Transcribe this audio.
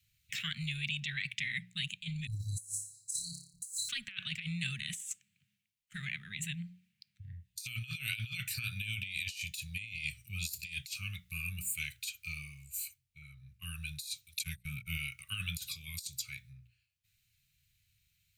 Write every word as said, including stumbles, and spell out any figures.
continuity director, like, in movies. Like that, like, I notice for whatever reason. So another another continuity issue to me was the atomic bomb effect of um, Armin's attack on uh, Armin's Colossal Titan.